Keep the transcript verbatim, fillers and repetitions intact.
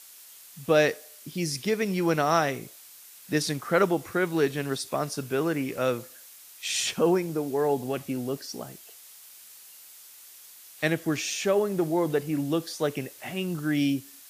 But he's given you and I this incredible privilege and responsibility of showing the world what he looks like. And if we're showing the world that he looks like an angry,